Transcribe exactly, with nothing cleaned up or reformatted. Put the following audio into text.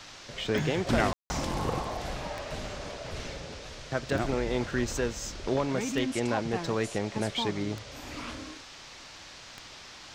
Actually, game time no. have definitely no. increased, as one mistake in that mid to late game can actually be